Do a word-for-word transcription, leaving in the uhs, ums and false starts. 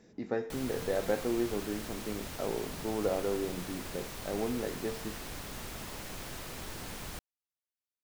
if I think that there are better ways of doing something, I will go the other way and do it. Like I won't like just